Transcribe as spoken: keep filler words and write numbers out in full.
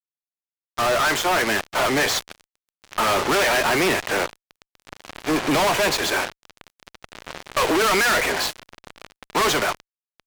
Uh, I'm sorry, man. Uh, miss. Uh, really, I, I mean it. Uh, no offenses, uh. uh we're Americans. Roosevelt.